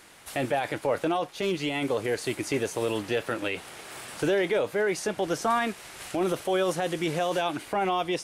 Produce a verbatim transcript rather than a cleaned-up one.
and back and forth. And I'll change the angle here so you can see this a little differently. So there you go, very simple design. One of the foils had to be held out in front, obviously.